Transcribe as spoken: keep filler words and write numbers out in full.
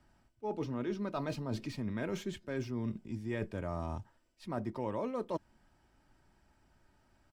που όπως γνωρίζουμε τα μέσα μαζικής ενημέρωσης παίζουν ιδιαίτερα σημαντικό ρόλο.